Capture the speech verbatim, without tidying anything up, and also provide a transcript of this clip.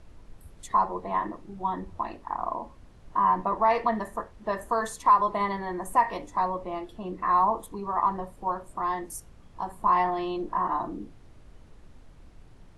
travel ban one point oh. Um, but right when the, fir the first travel ban and then the second travel ban came out, we were on the forefront of filing um,